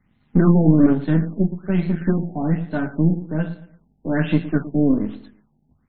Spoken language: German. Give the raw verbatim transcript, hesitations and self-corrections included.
Nur wo man selbst Gespräche führt, weiß das nicht das, was sich bevor ist.